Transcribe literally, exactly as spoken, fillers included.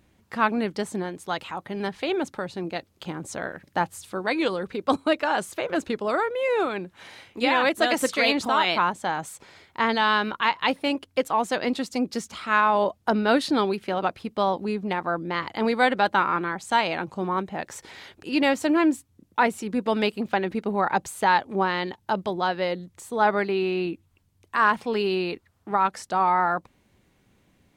cognitive dissonance, like how can a famous person get cancer? That's for regular people like us. Famous people are immune. Yeah, you know, it's like a strange thought process. And um, I, I think it's also interesting just how emotional we feel about people we've never met. And we wrote about that on our site, on Cool Mom Picks. You know, sometimes I see people making fun of people who are upset when a beloved celebrity, athlete, rock star,